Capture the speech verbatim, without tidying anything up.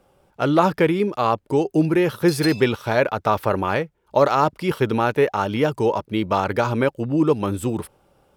اللہ کریم آپ کو عمرِ خضر بالخیر عطا فرمائے اور آپ کی خدماتِ عالیہ کو اپنی بارگاہ میں قبول و منظور